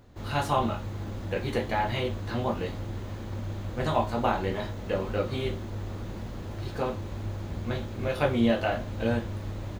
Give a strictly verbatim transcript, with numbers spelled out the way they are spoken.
ค่าซ่อมอ่ะเดี๋ยวพี่จัดการให้ทั้งหมดเลยไม่ต้องออกสักบาทเลยนะเดี๋ยวเดี๋ยวพี่พี่ก็ไม่ไม่ค่อยมีอะแต่เออ